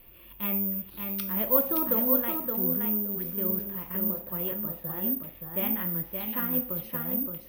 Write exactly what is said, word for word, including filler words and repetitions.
and and I also don't I also like don't to like do sales type. I'm a quiet person, then I'm a shy person